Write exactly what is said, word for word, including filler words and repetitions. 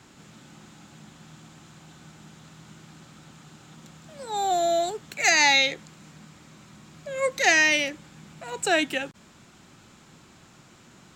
Okay. Okay. I'll take it.